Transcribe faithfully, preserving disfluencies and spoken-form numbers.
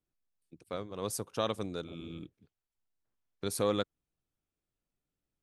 انت فاهم؟ انا بس ما كنتش اعرف ان ال... لسه اقول لك.